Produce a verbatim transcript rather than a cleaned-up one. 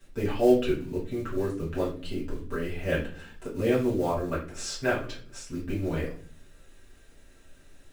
They halted, looking toward the blunt cape of Bray Head that lay on the water like the snout of a sleeping whale.